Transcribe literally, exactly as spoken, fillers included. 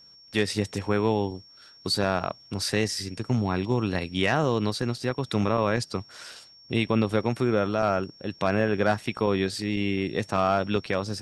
Yo decía, este juego, o sea, no sé, se siente como algo lagueado, no sé, no estoy acostumbrado a esto. Y cuando fui a configurar la, el panel gráfico, yo sí estaba bloqueado